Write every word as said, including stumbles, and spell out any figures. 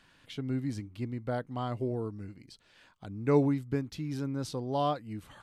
action movies and give me back my horror movies. I know we've been teasing this a lot. You've